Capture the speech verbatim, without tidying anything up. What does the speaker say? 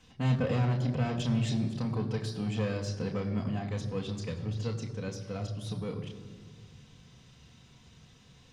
Ne, já na tím právě přemýšlím v tom kontextu, že se tady bavíme o nějaké společenské frustraci, která, která způsobuje určitě